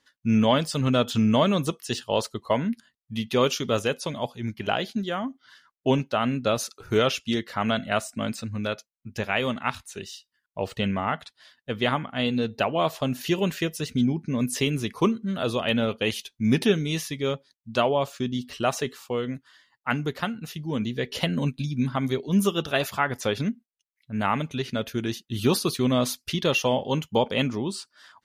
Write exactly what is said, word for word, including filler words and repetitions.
neunzehnhundertneunundsiebzig rausgekommen, die deutsche Übersetzung auch im gleichen Jahr und dann das Hörspiel kam dann erst neunzehnhundertdreiundachtzig auf den Markt. Wir haben eine Dauer von vierundvierzig Minuten und zehn Sekunden, also eine recht mittelmäßige Dauer für die Klassikfolgen. An bekannten Figuren, die wir kennen und lieben, haben wir unsere drei Fragezeichen, namentlich natürlich Justus Jonas, Peter Shaw und Bob Andrews.